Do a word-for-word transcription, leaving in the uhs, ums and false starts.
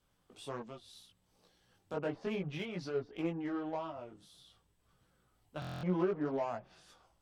service, but they see Jesus in your lives. You live your life.